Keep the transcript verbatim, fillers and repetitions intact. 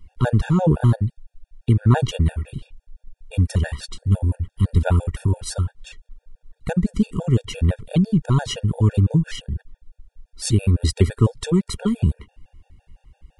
and moment, imaginary, interest, known and developed for such, can be the origin of any passion or emotion, seeing as difficult to explain.